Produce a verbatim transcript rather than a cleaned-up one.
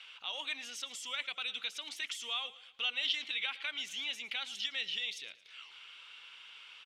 A Organização Sueca para a Educação Sexual planeja entregar camisinhas em casos de emergência.